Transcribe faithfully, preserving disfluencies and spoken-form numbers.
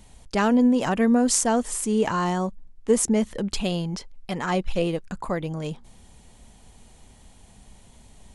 Down in the uttermost South Sea Isle, this myth obtained, and I paid accordingly.